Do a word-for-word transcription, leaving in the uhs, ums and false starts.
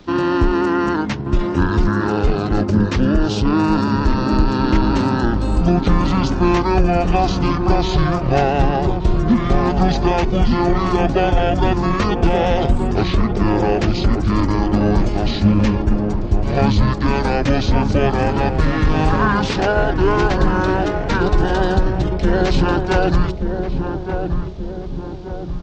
No desespero eu arrastei pra cima, e entre os cacos eu li a palavra vida. Achei que era você querendo o assunto, mas vi que era você fora da minha. Só deu eu, então, com certeza.